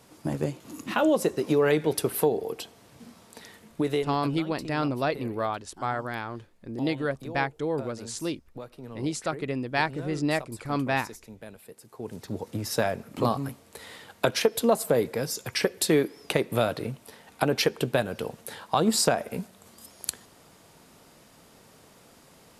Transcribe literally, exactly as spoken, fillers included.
maybe. How was it that you were able to afford within... Tom, he went down the lightning rod to spy around, and the nigger at the back door was asleep, and he stuck it in the back of his neck and come back. Benefits, according to what you said in reply. Mm-hmm. A trip to Las Vegas, a trip to Cape Verde, and a trip to Benidorm. Are you saying